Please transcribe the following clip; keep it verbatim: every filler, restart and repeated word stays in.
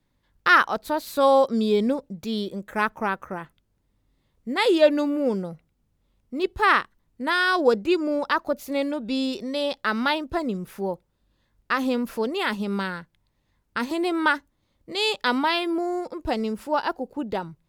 a ɔtɔ so mmienu di nkra korakora. Na yɛn mu no, nipa a na wɔdi mu akotene no bi ne aman mpanimfoɔ, ahemfo ne ahemaa, ahenemma ne aman mu mpanimfoɔ akuku dam